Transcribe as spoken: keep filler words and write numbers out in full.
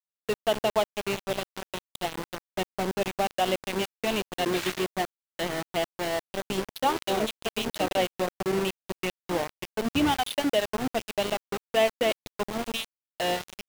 settantaquattro virgola due per cento per quanto riguarda le premiazioni saranno divise per provincia e ogni provincia avrà i suoi comuni virtuosi. Continuano a scendere comunque a livello abruzzese i comuni eh,